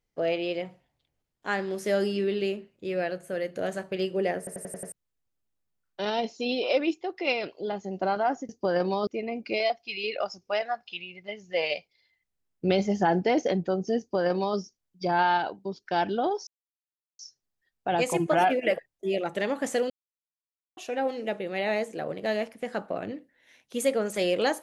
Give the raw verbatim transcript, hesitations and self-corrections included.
poder ir al Museo Ghibli y ver sobre todas esas películas. Ah, sí, he visto que las entradas, si podemos, tienen que adquirir o se pueden adquirir desde meses antes, entonces podemos ya buscarlos para Es comprar. imposible conseguirlas, tenemos que hacer un... Yo la, un- la primera vez, la única vez que fui a Japón, quise conseguirlas